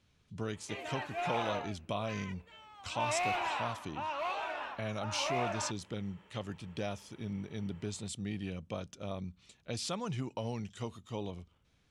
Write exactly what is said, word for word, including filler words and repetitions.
breaks that Coca-Cola is buying Costa Coffee. And I'm sure this has been covered to death in, in the business media. But um, as someone who owned Coca-Cola